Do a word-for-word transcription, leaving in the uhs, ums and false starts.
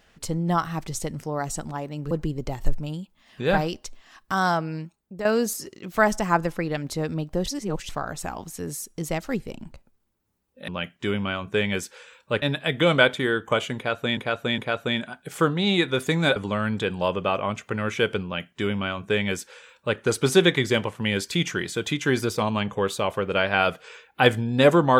To not have to sit in fluorescent lighting would be the death of me. Yeah. Right? Um, those, for us to have the freedom to make those decisions for ourselves is is everything. And like doing my own thing is like, and going back to your question, Kathleen, Kathleen, Kathleen, for me, the thing that I've learned and love about entrepreneurship and like doing my own thing is like the specific example for me is Teachery. So Teachery is this online course software that I have. I've never marketed